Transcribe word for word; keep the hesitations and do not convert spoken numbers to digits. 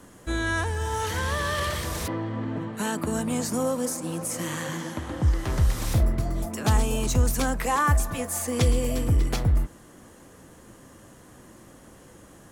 Покой мне снова снится, твои чувства как спецы.